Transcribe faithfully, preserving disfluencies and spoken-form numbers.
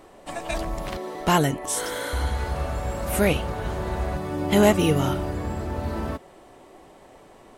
Balanced. Free. Whoever you are.